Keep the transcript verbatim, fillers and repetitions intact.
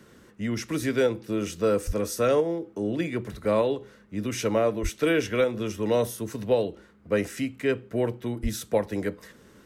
E os presidentes da Federação, Liga Portugal e dos chamados três grandes do nosso futebol, Benfica, Porto e Sporting.